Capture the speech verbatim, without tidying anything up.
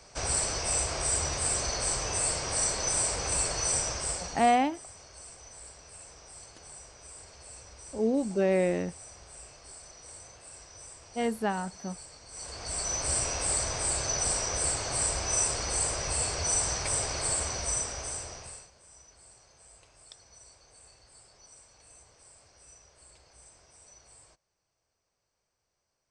É. Uber. Exato.